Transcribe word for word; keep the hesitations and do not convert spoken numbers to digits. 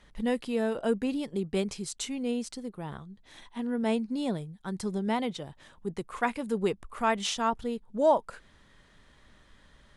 Pinocchio obediently bent his two knees to the ground and remained kneeling until the manager, with the crack of the whip, cried sharply, "Walk!"